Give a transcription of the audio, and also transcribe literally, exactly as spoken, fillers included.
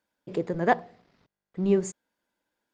എത്തുന്നത് ന്യൂസ്